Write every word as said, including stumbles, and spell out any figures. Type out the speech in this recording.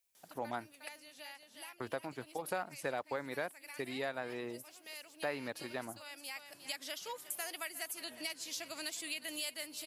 romántica. Pues está con su esposa, se la puede mirar, sería la de Timer, se llama.